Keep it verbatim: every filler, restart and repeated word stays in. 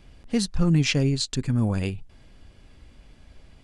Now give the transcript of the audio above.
His pony chaise took him away.